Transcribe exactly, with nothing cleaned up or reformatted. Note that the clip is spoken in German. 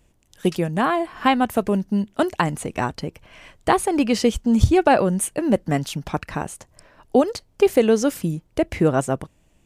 Regional, heimatverbunden und einzigartig. Das sind die Geschichten hier bei uns im Mitmenschen-Podcast. Und die Philosophie der Pyraser.